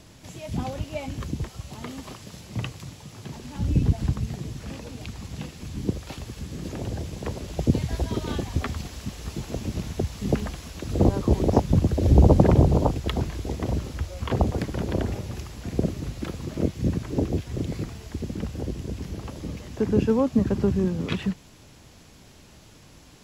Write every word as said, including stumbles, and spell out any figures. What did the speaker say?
See it out again. Это животные, которые очень